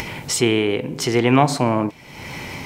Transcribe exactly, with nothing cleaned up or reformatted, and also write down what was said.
Ces, ces éléments sont